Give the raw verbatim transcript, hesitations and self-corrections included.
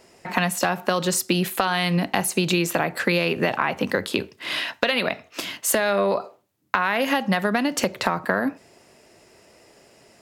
that kind of stuff. They'll just be fun S V Gs that I create that I think are cute. But anyway, so I had never been a TikToker.